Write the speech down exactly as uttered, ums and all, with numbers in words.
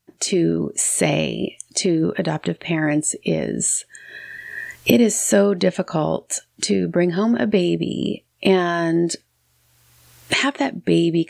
to say to adoptive parents is, it is so difficult to bring home a baby and have that baby